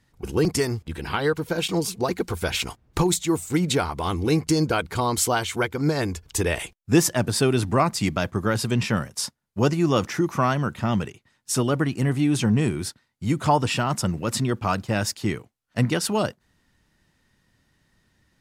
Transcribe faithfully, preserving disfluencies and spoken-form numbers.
With LinkedIn, you can hire professionals like a professional. Post your free job on linkedin dot com slash recommend today. This episode is brought to you by Progressive Insurance. Whether you love true crime or comedy, celebrity interviews or news, you call the shots on what's in your podcast queue. And guess what?